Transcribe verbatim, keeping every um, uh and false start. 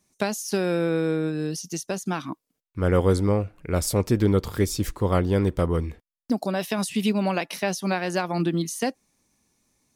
passe euh, cet espace marin. Malheureusement, la santé de notre récif corallien n'est pas bonne. Donc on a fait un suivi au moment de la création de la réserve en deux mille sept.